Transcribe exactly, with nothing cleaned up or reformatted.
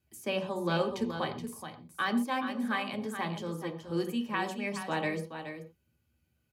Say hello, Say hello to Quince. I'm stacking I'm high-end essentials like cozy cashmere sweaters, sweaters,